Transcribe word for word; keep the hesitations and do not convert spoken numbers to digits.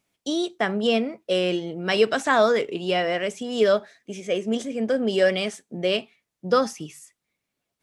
Y también el mayo pasado debería haber recibido dieciséis mil seiscientos millones de dosis.